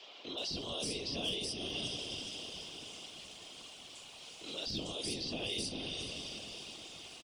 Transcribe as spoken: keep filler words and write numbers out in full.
مسموع أبي سعيد مسموع أبي سعيد